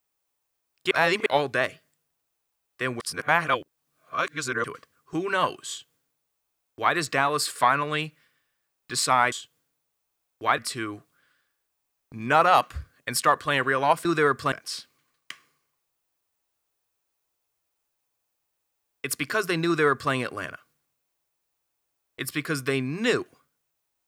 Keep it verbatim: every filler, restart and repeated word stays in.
Yeah, all day. Then what's in the battle? I guess they're to it. Who knows? Why does Dallas finally decide why to nut up and start playing real offense? Who they were playing? It's because they knew they were playing Atlanta. It's because they knew